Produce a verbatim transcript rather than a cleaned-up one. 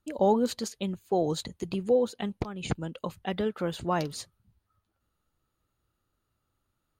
Augustus enforced the divorce and punishment of adulterous wives.